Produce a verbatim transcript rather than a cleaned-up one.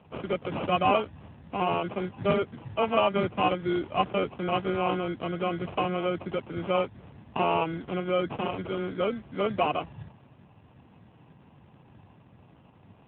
to get the shutout. Uh, so the, overall, very proud of the efforts and everyone on, on, on this time of the road to get the result. Um, and a very challenging road, road battle.